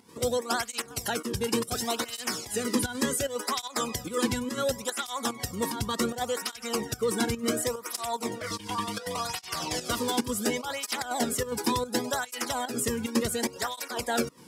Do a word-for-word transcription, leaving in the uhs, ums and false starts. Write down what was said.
Uğurladı qaytib bergin qochmagin. Sen go'zalni sevib qoldim, yuragimni o'tga soldim. Muhabbatim rad etmagin, ko'zlaringni sevib qoldim. Axloqsizli malikam, sevib qoldim da erkan. Sevgimga sen javob qaytar,